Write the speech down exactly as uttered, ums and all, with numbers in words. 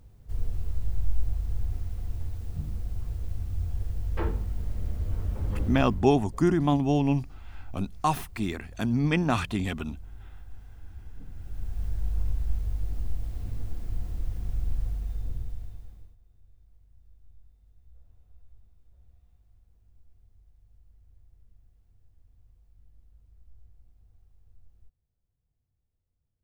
Mijl boven Kuruman wonen, een afkeer en minachting hebben.